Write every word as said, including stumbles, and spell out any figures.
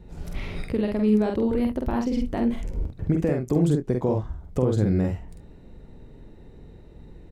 Kyllä kävi hyvä tuuri, että pääsisit tänne. Miten tunsitteko toisenne?